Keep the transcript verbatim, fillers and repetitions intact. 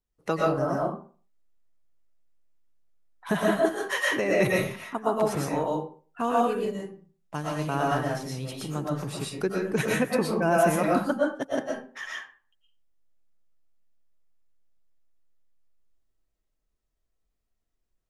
어떤 거요? 어떤가요? 네네. 네네. 한번 한번 보세요. 보세요. 하얼빈은 하얼빈은 만약에 만약에 말을 안 말을 안 하시면 하시면 이십 분만 더 이십 분만 더 보시, 보시, 끄, 끄, 끄, 종료하세요. 종료하세요.